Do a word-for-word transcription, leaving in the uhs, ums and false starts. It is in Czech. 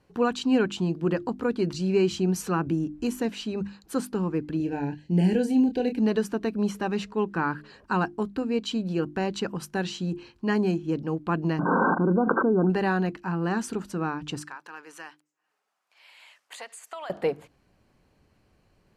Populační ročník bude oproti dřívějším slabý i se vším, co z toho vyplývá. Nehrozí mu tolik nedostatek místa ve školkách, ale o to větší díl péče o starší na něj jednou padne. Redakce Jan Beránek a Lea Srovcová, Česká televize. Před sto lety